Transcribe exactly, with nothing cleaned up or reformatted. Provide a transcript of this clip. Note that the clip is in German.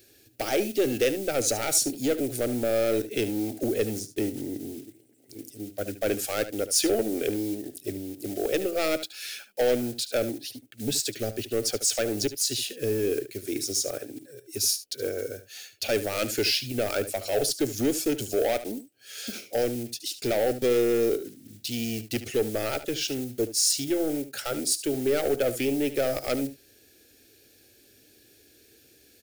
Beide Länder saßen irgendwann mal im U N, im, im, bei, den, bei den Vereinten Nationen, im, im, im U N-Rat. Und ähm, müsste, glaube ich, neunzehnhundertzweiundsiebzig äh, gewesen sein, ist äh, Taiwan für China einfach rausgewürfelt worden. Und ich glaube, die diplomatischen Beziehungen kannst du mehr oder weniger an